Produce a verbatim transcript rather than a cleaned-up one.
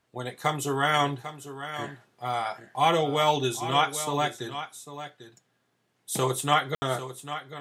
when it comes around, comes around, uh, auto weld is uh, not selected, not selected, so it's not gonna, so it's not gonna.